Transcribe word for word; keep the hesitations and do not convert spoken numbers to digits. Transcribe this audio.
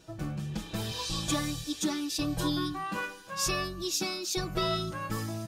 转一转身体，伸一伸手臂，